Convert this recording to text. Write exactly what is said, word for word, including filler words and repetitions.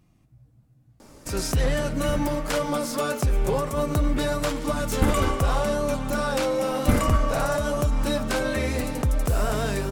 След на мокром асфальте в порванном белом платье. Таяла, таяла, таяла ты вдали.